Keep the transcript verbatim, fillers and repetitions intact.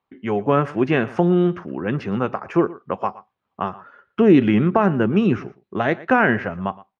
有关福建风土人情的打趣儿的话啊，对林办的秘书来干什么